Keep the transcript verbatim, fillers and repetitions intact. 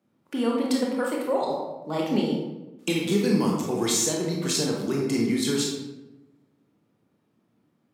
Be open to the perfect role, like me. In a given month, over seventy percent of LinkedIn users